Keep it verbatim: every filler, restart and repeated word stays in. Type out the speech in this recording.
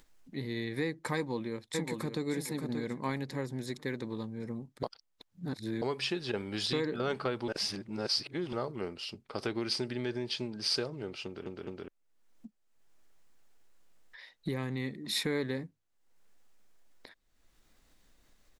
Ee, ve kayboluyor. Çünkü Kayboluyor. Çünkü kategorisini kategori bilmiyorum. Aynı tarz müzikleri de bulamıyorum. Böyle Ama bir şey diyeceğim. Müzik böyle neden kayboluyor? Nesil, nesil gibi ne almıyor musun? Kategorisini bilmediğin için listeye almıyor musun derim derim derim. yani şöyle